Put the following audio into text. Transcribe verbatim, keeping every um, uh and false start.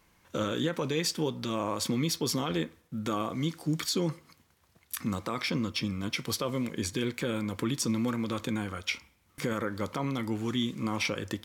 Je pa dejstvo, da smo mi spoznali, da mi kupcu na takšen način, ne, če postavimo izdelke na polico, ne moremo dati največ, ker ga tam nagovori naša etiketa.